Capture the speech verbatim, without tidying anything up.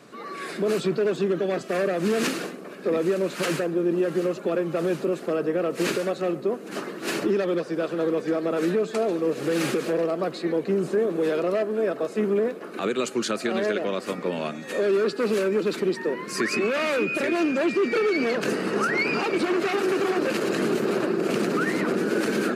Bueno, si todo sigue como hasta ahora, bien. Todavía nos faltan, yo diría que unos cuarenta metros para llegar al punto más alto. Y la velocidad es una velocidad maravillosa, unos veinte por hora máximo, quince, muy agradable, apacible. A ver las pulsaciones Ahora, del corazón cómo van. Oye, esto es lo de Dios es Cristo. Sí, sí. ¡Wow! ¡Tremendo! ¡Esto es tremendo! ¡Absolutamente tremendo!